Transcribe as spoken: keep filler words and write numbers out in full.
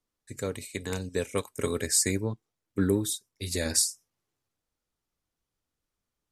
Música original de rock progresivo, blues y jazz.